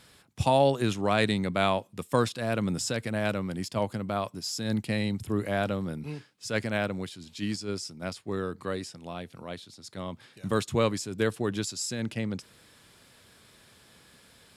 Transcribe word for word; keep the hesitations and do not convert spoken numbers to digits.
Paul is writing about the first Adam and the second Adam, and he's talking about the sin came through Adam, and mm. the second Adam, which is Jesus, and that's where grace and life and righteousness come. Yeah. In verse twelve, he says, therefore, just as sin came into